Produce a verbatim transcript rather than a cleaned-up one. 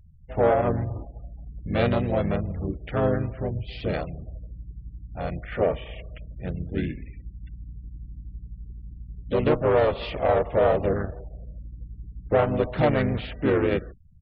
form men and women who turn from sin and trust in Thee. Deliver us, our Father, from the cunning spirit